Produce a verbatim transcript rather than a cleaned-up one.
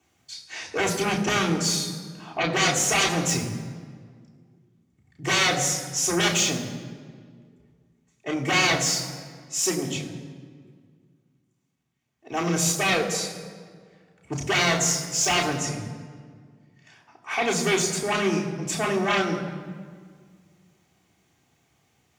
Those three things are God's sovereignty, God's selection, and God's signature. And I'm going to start with God's sovereignty. How does verse twenty and twenty-one